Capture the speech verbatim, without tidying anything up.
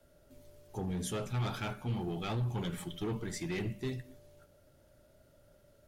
Comenzó a trabajar como abogado con el futuro presidente